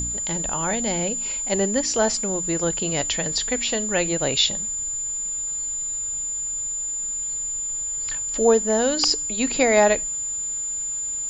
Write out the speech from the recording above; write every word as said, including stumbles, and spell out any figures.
and R N A, and in this lesson we'll be looking at transcription regulation. For those eukaryotic